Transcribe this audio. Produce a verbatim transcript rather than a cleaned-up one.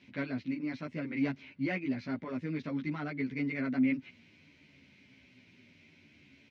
las líneas hacia Almería y Águilas, a población esta última a la que el tren llegará también